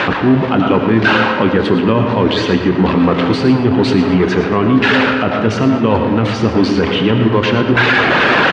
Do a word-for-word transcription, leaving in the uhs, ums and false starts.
مرحوم علامه آیت الله حاج سید محمد حسین حسینی تهرانی قدس الله نفسه الزکیه می باشد.